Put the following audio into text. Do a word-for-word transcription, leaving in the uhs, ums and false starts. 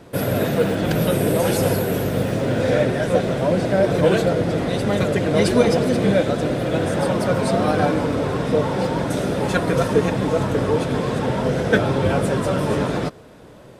Ich meine, ich habe nicht gehört. Also, das ist schon zwei Wochen mal an. Ich habe gedacht, wir hätten gesagt, wir